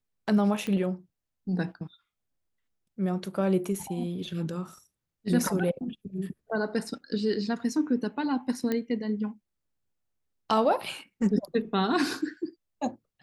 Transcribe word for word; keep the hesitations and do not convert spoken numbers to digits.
Ah non, moi je suis Lyon. D'accord. Mais en tout cas, l'été, c'est... J'adore. Le J'aime soleil. pas la perso- J'ai j'ai l'impression que t'as pas la personnalité d'un lion. Ah ouais? Je sais pas.